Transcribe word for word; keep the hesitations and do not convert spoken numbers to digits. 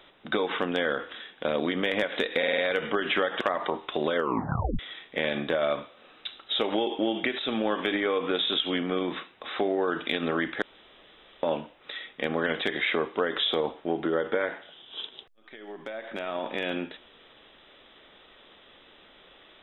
go from there. Uh, we may have to add a bridge rectifier, proper polarity, and uh, so we'll we'll get some more video of this as we move forward in the repair. And we're going to take a short break, so we'll be right back. Okay, we're back now, and